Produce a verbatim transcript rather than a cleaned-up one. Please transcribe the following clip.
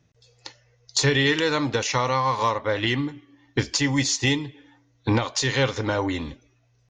Ttarra-yi ad am-d-caṛɛeɣ aɣerbal-im d tiwistin neɣ d tiɣirdmawin.